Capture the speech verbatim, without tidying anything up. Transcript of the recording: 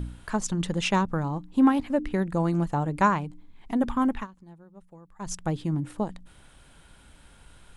Accustomed to the chaparral, he might have appeared going without a guide, and upon a path never before pressed by human foot.